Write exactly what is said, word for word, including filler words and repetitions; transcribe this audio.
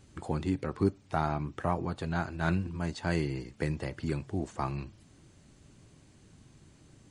คนที่ประพฤติตามพระวจนะนั้นไม่ใช่เป็นแต่เพียงผู้ฟัง